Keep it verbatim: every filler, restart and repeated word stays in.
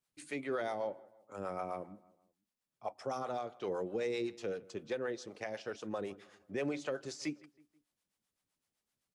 figure out um, a product or a way to, to generate some cash or some money, then we start to seek